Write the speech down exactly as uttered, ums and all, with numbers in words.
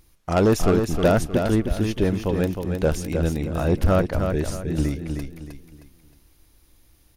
Alle sollten das Betriebssystem verwenden, das Ihnen im Alltag am besten liegt.